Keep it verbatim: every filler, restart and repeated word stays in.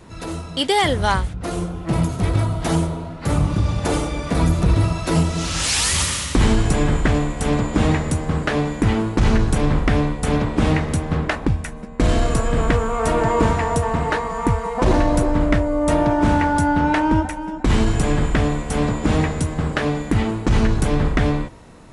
ಇದೆ ಅಲ್ವಾ?